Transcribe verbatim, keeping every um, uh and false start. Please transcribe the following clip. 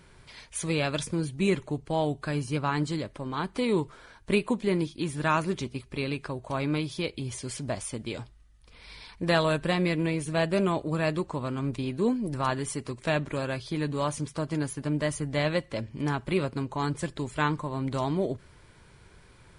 Svojevrsnu zbirku pouka iz Evanđelja po Mateju, prikupljenih iz različitih prilika u kojima ih je Isus besedio. Delo je premijerno izvedeno u redukovanom vidu dvadesetog februara hiljadu osamsto sedamdeset devete. na privatnom koncertu u Frankovom domu u